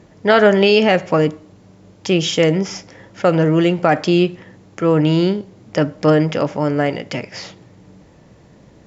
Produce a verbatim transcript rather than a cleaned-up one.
Not only have politicians from the ruling party borne the brunt of online attacks.